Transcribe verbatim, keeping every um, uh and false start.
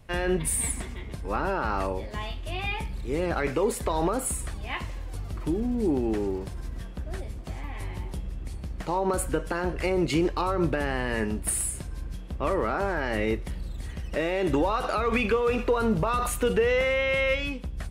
And wow. You like it? Yeah. Are those Thomas? Yep. Cool. How cool is that? Thomas the Tank Engine armbands. Alright. And what are we going to unbox today?